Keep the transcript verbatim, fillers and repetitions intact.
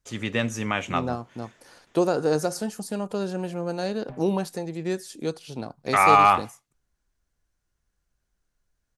Dividendos e mais nada. Não, não. Toda, as ações funcionam todas da mesma maneira. Umas têm dividendos e outras não. Essa é a Ah, diferença.